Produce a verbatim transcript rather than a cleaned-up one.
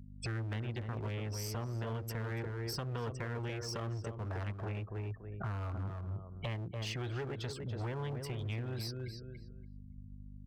through many different ways, some military, some militarily, some diplomatically, um, and she was really just willing to use